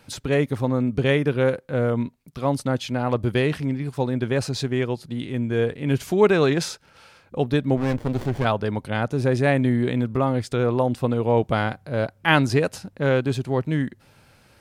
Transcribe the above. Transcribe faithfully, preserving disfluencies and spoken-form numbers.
spreken van een bredere um, transnationale beweging, in ieder geval in de westerse wereld, die in, de, in het voordeel is op dit moment van de Sociaaldemocraten. Zij zijn nu in het belangrijkste land van Europa uh, aan zet. Uh, dus het wordt nu